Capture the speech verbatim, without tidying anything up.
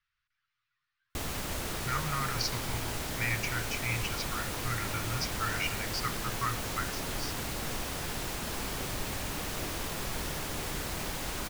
No noticeable major changes were included in this version except for bug fixes.